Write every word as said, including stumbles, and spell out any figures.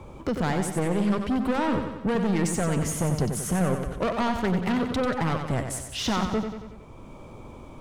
Bify is there to help you grow. Whether you're selling scented soap or offering outdoor outfits, shop